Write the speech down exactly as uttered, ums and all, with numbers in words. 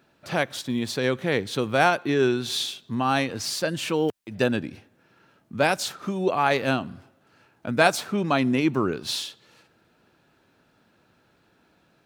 text and you say, okay, so that is my essential identity. That's who I am. And that's who my neighbor is.